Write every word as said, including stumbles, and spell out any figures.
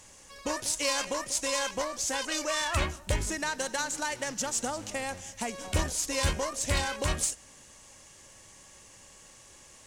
Boobs here, boobs there, boobs everywhere. Boobs in the dance like them just don't care. Hey, boobs there, boobs here, boobs.